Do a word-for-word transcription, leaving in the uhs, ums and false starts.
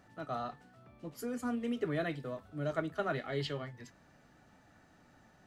なんか、もう通算で見ても柳と村上かなり相性がいいんです。